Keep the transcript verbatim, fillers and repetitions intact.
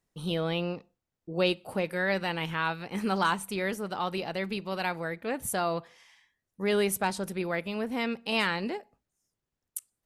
healing way quicker than I have in the last years with all the other people that I've worked with. So really special to be working with him. And